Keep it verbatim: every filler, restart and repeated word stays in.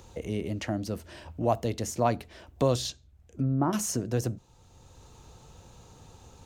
in terms of what they dislike. But massive, there's a